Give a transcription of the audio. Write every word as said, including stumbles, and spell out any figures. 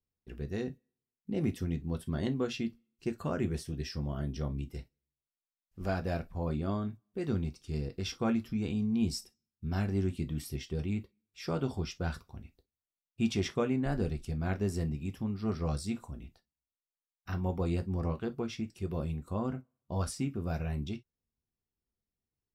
بده، نمیتونید مطمئن باشید که کاری به سود شما انجام میده. و در پایان بدونید که اشکالی توی این نیست مردی رو که دوستش دارید شاد و خوشبخت کنید. هیچ اشکالی نداره که مرد زندگیتون رو راضی کنید. اما باید مراقب باشید که با این کار آسیب و رنج